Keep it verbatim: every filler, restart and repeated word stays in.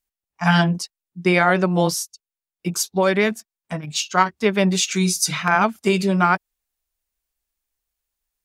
and they are the most exploitive and extractive industries to have. They do not